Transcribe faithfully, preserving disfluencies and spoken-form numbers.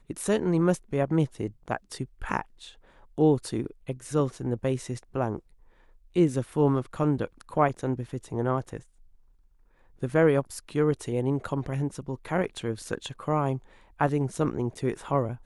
It certainly must be admitted that to patch, or to exult in the basest blank, is a form of conduct quite unbefitting an artist. The very obscurity and incomprehensible character of such a crime adding something to its horror.